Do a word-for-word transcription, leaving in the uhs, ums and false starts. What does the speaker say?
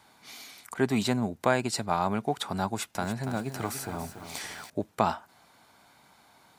그래도 이제는 오빠에게 제 마음을 꼭 전하고 싶다는 생각이 들었어요. 오빠,